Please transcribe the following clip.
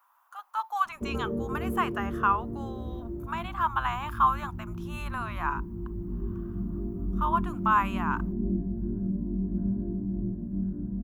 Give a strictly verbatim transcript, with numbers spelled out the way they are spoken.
ก็ก็กูจริงๆอะกูไม่ได้ใส่ใจเขากูไม่ได้ทำอะไรให้เขาอย่างเต็มที่เลยอะเขาก็ถึงไปอะ